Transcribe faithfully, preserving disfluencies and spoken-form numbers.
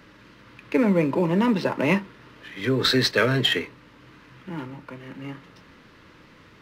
Give him a ring. Go on, the number's up there. She's your sister, ain't she? No, I'm not going out now.